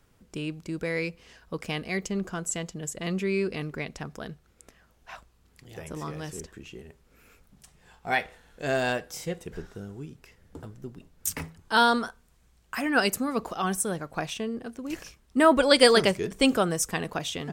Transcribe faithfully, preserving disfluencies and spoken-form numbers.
Dave Dewberry, Okan Ayrton, Konstantinos Andrew, and Grant Templin. Wow. Yeah, that's a long guys. list. I appreciate it. All right. Uh, tip, tip of the week. Of the week. Um, I don't know. It's more of a, honestly, like a question of the week. No, but like a, like a good. think on this kind of question.